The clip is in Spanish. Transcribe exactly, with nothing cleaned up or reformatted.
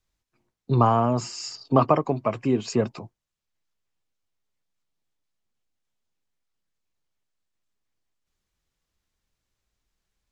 Más, más para compartir, ¿cierto?